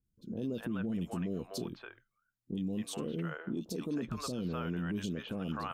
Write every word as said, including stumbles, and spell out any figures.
And left me wanting for more too. In Monstro, you take on the persona and envision a crime